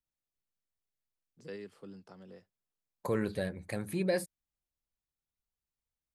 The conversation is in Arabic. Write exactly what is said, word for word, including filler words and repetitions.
زي الفل، انت عامل ايه؟ كله تمام. كان في بس